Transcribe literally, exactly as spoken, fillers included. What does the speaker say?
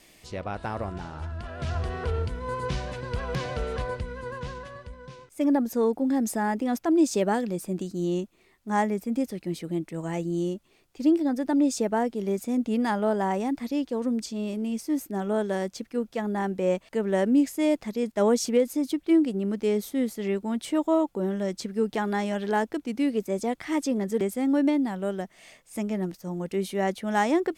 Siapa tahu na. Singapore so kung ham sa ting aus tamni siapa le sendi yin, nga le sendi so kyung shukan joga yin. Tiring kan zo tamni siapa ke le sendi na lo la yan thari gyorum chi ni sus na lo la chipkyu kyang nam be gebla mixe thari dawo sibe che chupdyung ge nimu de sus ri gong chego gon le chipkyu kyang na yor la gep di du ge za ja kha ji nga zo le sen ngoi men na lo la Singapore so ngo zhe xua chung la yang gep